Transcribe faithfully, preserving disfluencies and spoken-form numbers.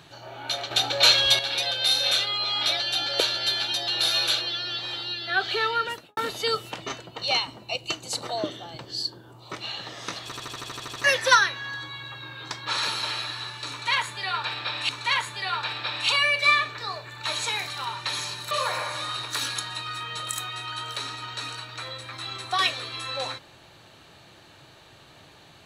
Now can I wear my parachute? Yeah, I think this qualifies. Third time! Mastodon! Mastodon! Pterodactyl! Triceratops! Finally, more.